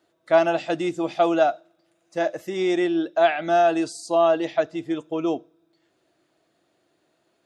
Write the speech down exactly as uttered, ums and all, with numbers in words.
كان الحديث حول تأثير الأعمال الصالحة في القلوب.